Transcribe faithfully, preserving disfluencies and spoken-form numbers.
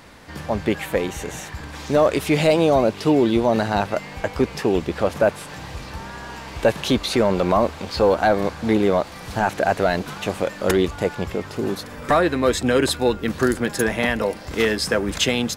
on big faces. You know, if you're hanging on a tool, you want to have a, a good tool, because that's that keeps you on the mountain. So I really want to have the advantage of a, a real technical tool. Probably the most noticeable improvement to the handle is that we've changed